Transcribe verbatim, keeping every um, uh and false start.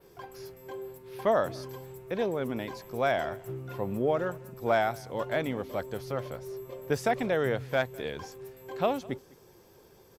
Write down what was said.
First, it eliminates glare from water, glass, or any reflective surface. The secondary effect is colors become